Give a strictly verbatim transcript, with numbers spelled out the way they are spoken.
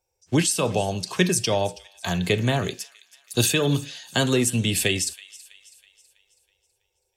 which saw Bond quit his job and get married. The film and Lazenby faced